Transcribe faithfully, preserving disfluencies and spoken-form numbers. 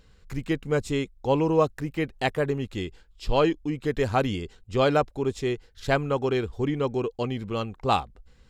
cricket ম্যাচে Kalaroa cricket একাডেমিকে ছয় উইকেটে হারিয়ে জয়লাভ করেছে শ্যামনগরের হরিনগর অনির্বাণ ক্লাব